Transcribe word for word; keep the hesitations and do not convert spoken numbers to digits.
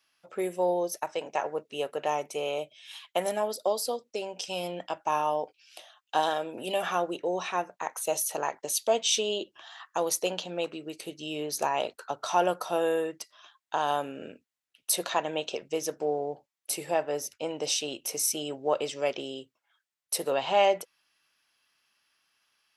approvals. I think that would be a good idea. And then I was also thinking about, um, you know, how we all have access to like the spreadsheet. I was thinking maybe we could use like a color code um, to kind of make it visible to whoever's in the sheet to see what is ready to go ahead.